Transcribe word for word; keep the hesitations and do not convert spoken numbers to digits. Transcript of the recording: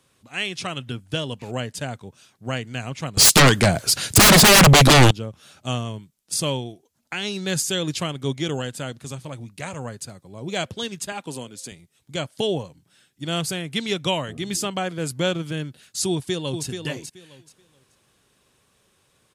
I ain't trying to develop a right tackle right now. I'm trying to start guys. That's how to be going, Joe. Um, so I ain't necessarily trying to go get a right tackle because I feel like we got a right tackle. Like, we got plenty of tackles on this team. We got four of them. You know what I'm saying? Give me a guard. Give me somebody that's better than Su'a-Filo today.